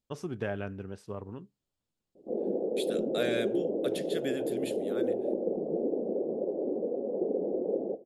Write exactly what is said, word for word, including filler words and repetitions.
Nasıl bir değerlendirmesi var bunun? İşte e, bu açıkça belirtilmiş mi? Yani